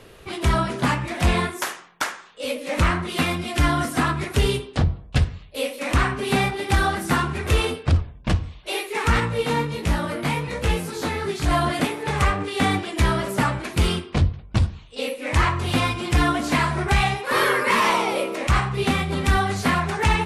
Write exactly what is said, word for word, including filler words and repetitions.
You know it, clap your hands. If you're happy and you know it, stomp your feet. If you're happy and you know it, stomp your feet. If you're happy and you know it, then your face will surely show it. If you're happy and you know it, stomp your feet. If you're happy and you know it, shout hooray! Hooray! If you're happy and you know it, shout hooray!